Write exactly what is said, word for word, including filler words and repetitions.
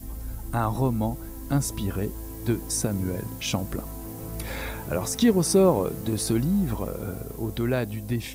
un roman inspiré de Samuel Champlain. Alors ce qui ressort de ce livre, euh, au-delà du défi